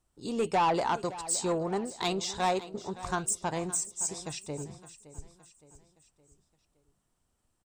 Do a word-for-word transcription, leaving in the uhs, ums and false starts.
illegale Adoptionen einschreiten und Transparenz sicherstellen.